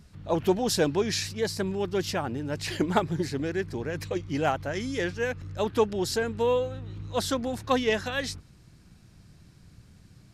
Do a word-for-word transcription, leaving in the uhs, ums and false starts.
Autobusem, bo już jestem młodociany, znaczy mam już emeryturę, to i lata i jeżdżę autobusem, bo osobówko jechać.